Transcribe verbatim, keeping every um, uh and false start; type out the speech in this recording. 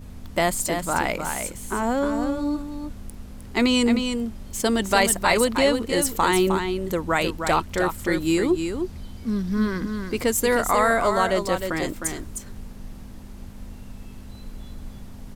Best, Best advice. advice. Oh. I mean, I mean, some advice, some advice I would give, I would give is find, find the right, the right doctor, doctor for you. For you. Mm-hmm. Because there because are, there are a lot of different, lot of different